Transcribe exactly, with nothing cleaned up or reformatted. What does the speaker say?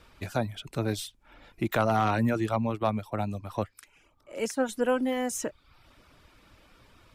diez años. Entonces, y cada año, digamos, va mejorando mejor. Esos drones